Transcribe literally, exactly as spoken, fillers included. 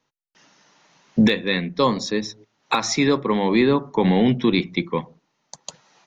Desde entonces, ha sido promovido como un turístico.